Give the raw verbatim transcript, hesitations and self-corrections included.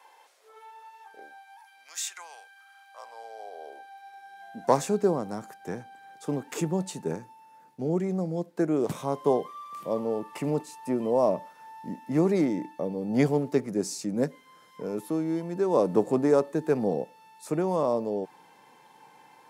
むしろあの場所ではなくてその気持ちで森の持ってるハートあの気持ちっていうのはよりあの日本的ですしね、そういう意味ではどこでやっててもそれはあの